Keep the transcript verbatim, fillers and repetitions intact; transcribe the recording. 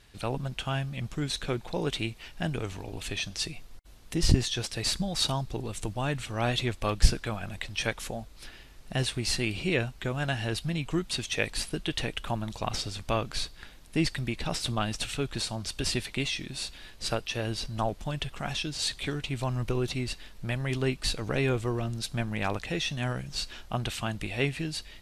Development time improves code quality and overall efficiency. This is just a small sample of the wide variety of bugs that Goanna can check for. As we see here, Goanna has many groups of checks that detect common classes of bugs. These can be customized to focus on specific issues, such as null pointer crashes, security vulnerabilities, memory leaks, array overruns, memory allocation errors, undefined behaviors,